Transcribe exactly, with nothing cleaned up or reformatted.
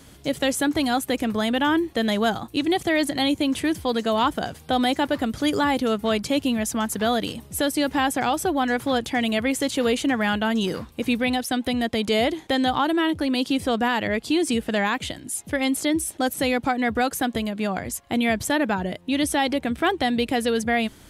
If there's something else they can blame it on, then they will. Even if there isn't anything truthful to go off of, they'll make up a complete lie to avoid taking responsibility. Sociopaths are also wonderful at turning every situation around on you. If you bring up something that they did, then they'll automatically make you feel bad or accuse you for their actions. For instance, let's say your partner broke something of yours, and you're upset about it. You decide to confront them because it was very